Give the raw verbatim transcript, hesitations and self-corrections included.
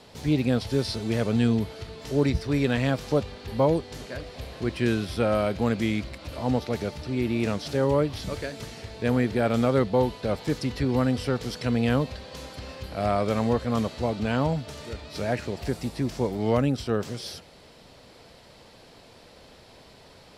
Compete against this, we have a new forty-three and a half foot boat, okay. which is uh, going to be almost like a three eighty-eight on steroids. Okay. Then we've got another boat, uh, fifty-two running surface coming out uh, that I'm working on the plug now. Good. It's an actual fifty-two foot running surface.